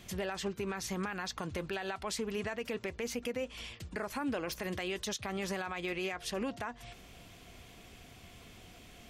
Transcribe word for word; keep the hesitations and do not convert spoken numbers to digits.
de las últimas semanas contemplan la posibilidad de que el P P se quede rozando los treinta y ocho escaños de la mayoría absoluta